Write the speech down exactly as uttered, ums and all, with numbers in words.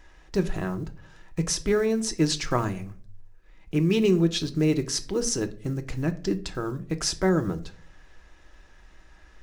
hand, experience is trying, a meaning which is made explicit in the connected term experiment.